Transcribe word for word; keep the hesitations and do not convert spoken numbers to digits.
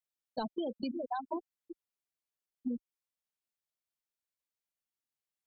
काफी अच्छी थी आपको।